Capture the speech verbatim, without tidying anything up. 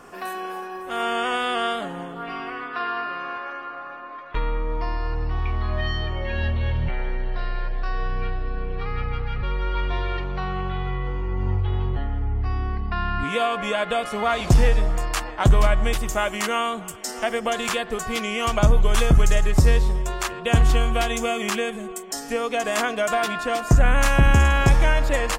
We all be adults, so why you kidding? I go admit if I be wrong. Everybody get opinion about who go live with their decision. Redemption Valley where we living. Still got a hang about we chop. I can't chase